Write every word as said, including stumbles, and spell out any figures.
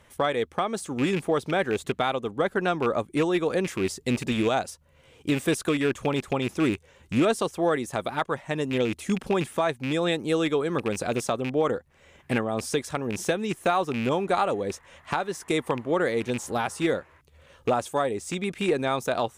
Friday promised to reinforce measures to battle the record number of illegal entries into the U S. In fiscal year twenty twenty-three, U S authorities have apprehended nearly two point five million illegal immigrants at the southern border, and around six hundred seventy thousand known gotaways have escaped from border agents last year. Last Friday, C B P announced that